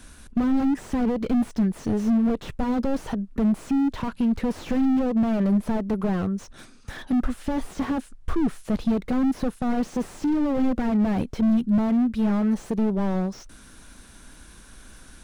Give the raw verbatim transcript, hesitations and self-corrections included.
Marling cited instances in which Baldos had been seen talking to a strange old man inside the grounds, and professed to have proof that he had gone so far as to steal away by night to meet men beyond the city walls.